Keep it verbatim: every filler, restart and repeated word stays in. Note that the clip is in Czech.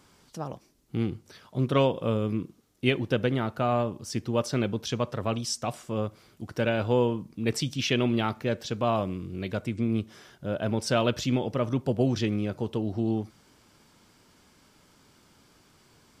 trvalo. Hmm. Ondro, je u tebe nějaká situace nebo třeba trvalý stav, u kterého necítíš jenom nějaké třeba negativní emoce, ale přímo opravdu pobouření, jako touhu?